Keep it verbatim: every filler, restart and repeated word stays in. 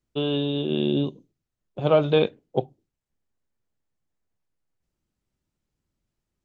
Ee, herhalde o